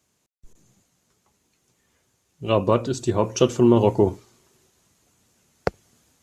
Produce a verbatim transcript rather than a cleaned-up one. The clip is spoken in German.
Rabat ist die Hauptstadt von Marokko.